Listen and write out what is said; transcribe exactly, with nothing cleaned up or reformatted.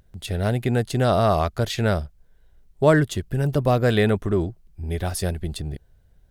జనానికి నచ్చిన ఆ ఆకర్షణ వాళ్ళు చెప్పినంత బాగా లేనప్పుడు నిరాశ అనిపించింది.